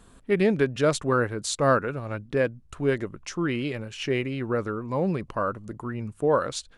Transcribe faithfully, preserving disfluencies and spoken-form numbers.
It ended just where it had started, on a dead twig of a tree in a shady, rather lonely part of the Green Forest,